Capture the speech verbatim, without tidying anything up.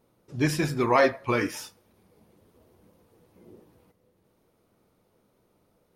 This is the right place.